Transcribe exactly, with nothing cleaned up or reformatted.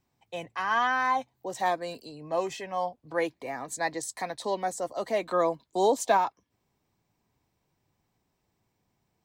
And I was having emotional breakdowns. And I just kind of told myself, okay, girl, full stop.